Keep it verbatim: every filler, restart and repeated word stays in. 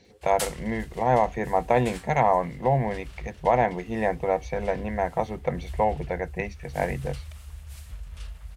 Tar müüb laevafirma Tallink ära, on loomulik, et varem või hiljem tuleb selle nime kasutamisest loobuda ka teistes ärides.